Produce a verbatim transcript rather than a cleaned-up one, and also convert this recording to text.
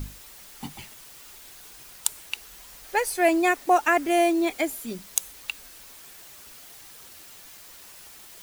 Fesre nyakpɔ aɖee nye esi.